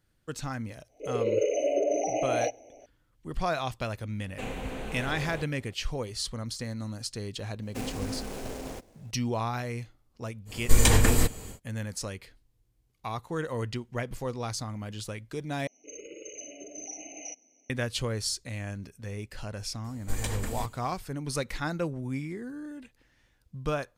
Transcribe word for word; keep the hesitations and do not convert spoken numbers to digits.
for time yet, um, but we were probably off by like a minute. And I had to make a choice when I'm standing on that stage. I had to make a choice. Do I like get it and then it's like awkward, or do right before the last song am I just like good night? Made that choice, and they cut a song, and I had to walk off, and it was like kind of weird, but